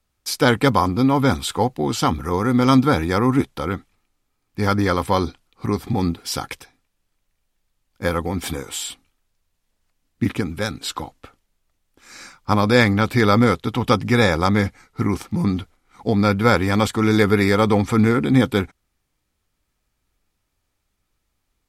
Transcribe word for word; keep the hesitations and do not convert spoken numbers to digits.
stärka banden av vänskap och samröre mellan dvärgar och ryttare. Det hade i alla fall Hruthmund sagt. Eragon fnös. Vilken vänskap! Han hade ägnat hela mötet åt att gräla med Hruthmund om när dvärgarna skulle leverera de förnödenheter